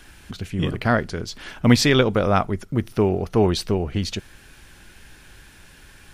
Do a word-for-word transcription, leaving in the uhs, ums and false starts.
a few yeah. of the characters. And we see a little bit of that with, with Thor. Thor is Thor. He's just